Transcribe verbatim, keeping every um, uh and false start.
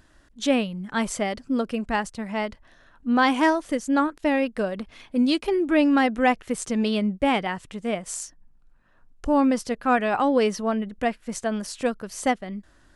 "Jane," I said, looking past her head, "my health is not very good, and you can bring my breakfast to me in bed after this." Poor Mister Carter always wanted breakfast on the stroke of seven.